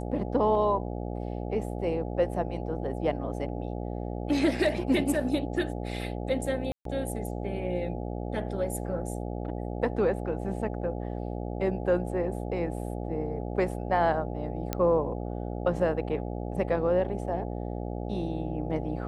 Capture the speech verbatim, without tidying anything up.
despertó este pensamientos lesbianos en mí. pensamientos, pensamientos este tatuescos. Tatuescos, exacto. Entonces, este, pues nada, me dijo, o sea, de que se cagó de risa y me dijo